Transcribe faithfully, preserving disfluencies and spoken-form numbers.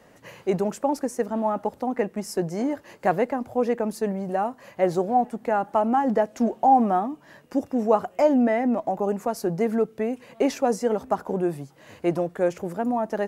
Et donc je pense que c'est vraiment important qu'elles puissent se dire qu'avec un projet comme celui-là, elles auront en tout cas pas mal d'atouts en main pour pouvoir elles-mêmes, encore une fois, se développer et choisir leur parcours de vie. Et donc je trouve vraiment intéressant